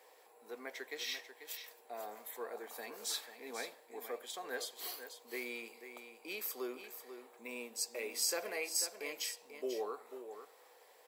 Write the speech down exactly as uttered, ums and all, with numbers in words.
the metric-ish, the metric-ish uh, for other things. For other things. Anyway, anyway, we're focused on this. Focused on this. The, the E flute, e flute needs a seven eighths inch bore, bore